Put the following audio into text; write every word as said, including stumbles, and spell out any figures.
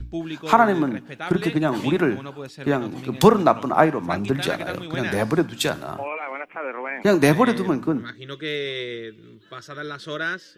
하나님은 그렇게 그냥 우리를 그냥 그 버릇 나쁜 아이로 만들지 않아요. 그냥 내버려 두지 않아. 그냥 내버려 두면 그건